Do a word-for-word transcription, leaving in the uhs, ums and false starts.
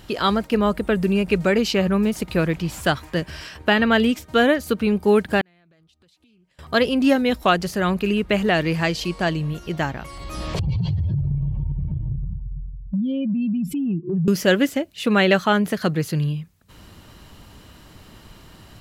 की आमद के मौके पर दुनिया के बड़े शहरों में सिक्योरिटी सख्त। पैनामा लीक्स पर सुप्रीम कोर्ट का नया बेंच तश्कील और इंडिया में ख्वाजा सराओं के लिए पहला रिहायशी तालीमी इदारा। ये बीबीसी उर्दू सर्विस है। शुमाइला खान से खबरें सुनिए।